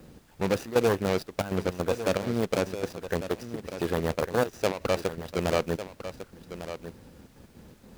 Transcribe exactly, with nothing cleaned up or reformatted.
Мы последовательно выступаем за многосторонние процессы в контексте достижения прогресса в вопросах международной